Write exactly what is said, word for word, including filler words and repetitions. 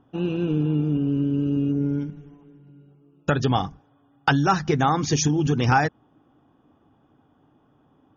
तर्जमा, अल्लाह के नाम से शुरू जो निहायत